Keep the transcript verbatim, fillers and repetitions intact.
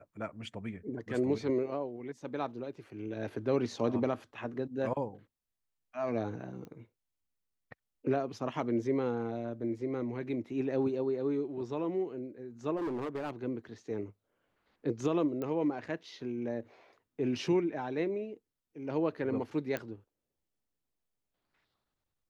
لا مش طبيعي، ده مش كان موسم طبيعي. اه ولسه بيلعب دلوقتي في ال- في الدوري السعودي، اه. بيلعب في اتحاد جدة. اه. لا لا لا، بصراحة بنزيما بنزيما مهاجم تقيل قوي قوي قوي، وظلمه إن- اتظلم ان هو بيلعب جنب كريستيانو. اتظلم ان هو ما اخدش ال- الشو الاعلامي اللي هو كان بالظبط. المفروض ياخده.